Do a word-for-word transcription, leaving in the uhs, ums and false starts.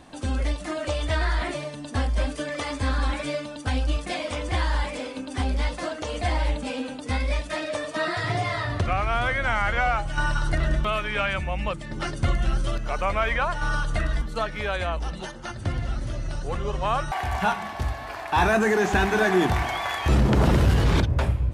മുഹമ്മദ് കഥാനായിക ആരാധകരെ ശാന്തരാകുകയും